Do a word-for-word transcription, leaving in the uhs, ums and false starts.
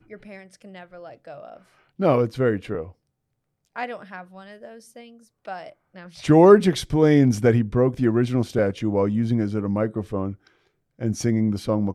your parents can never let go of. No, it's very true. I don't have one of those things, but no. George explains that he broke the original statue while using it as a microphone and singing the song